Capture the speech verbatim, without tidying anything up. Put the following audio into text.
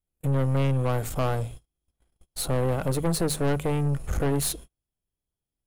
in your main Wi-Fi. So yeah, as you can see, it's working pretty